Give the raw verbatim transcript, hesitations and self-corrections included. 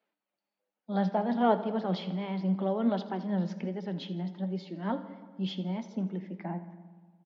Les dades relatives al xinès inclouen les pàgines escrites en xinès tradicional i xinès simplificat.